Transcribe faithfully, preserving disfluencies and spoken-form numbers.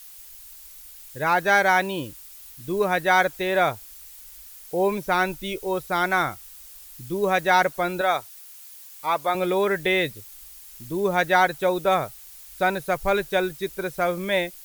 राजा रानी, दू हजार तेरह, ओम शान्ति ओशाना, दू हजार पन्द्रह आ बंगलोर डेज, दू हजार चौदह सन सफल चलचित्रसभमे